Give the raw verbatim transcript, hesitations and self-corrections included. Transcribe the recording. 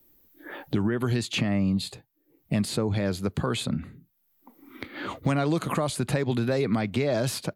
The river has changed, and so has the person. When I look across the table today at my guest,